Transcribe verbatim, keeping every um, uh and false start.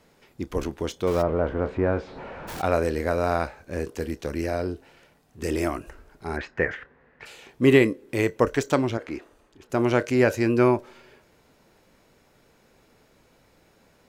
Y, por supuesto, dar las gracias a la delegada eh, territorial de León, a Esther. Miren, eh, ¿por qué estamos aquí? Estamos aquí haciendo